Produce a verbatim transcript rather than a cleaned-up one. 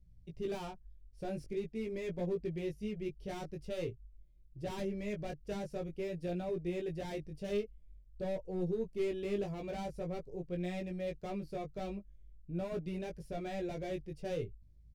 मिथिला संस्कृतिमे बहुत बेसी विख्यात छै, जाहिमे बच्चा सभकेँ जनउ देल जाइत छै तऽ ओहूके लेल हमरा सभक उपनयनमे कम सँ कम नओ दिनक समय लगैत छै।